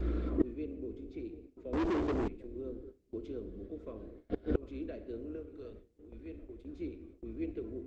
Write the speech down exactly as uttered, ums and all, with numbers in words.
Ủy viên Bộ Chính trị, Phó Bí thư Quân ủy Trung ương, Bộ trưởng Bộ Quốc phòng, đồng chí Đại tướng Lương Cường, Ủy viên Bộ Chính trị, Ủy viên Thường vụ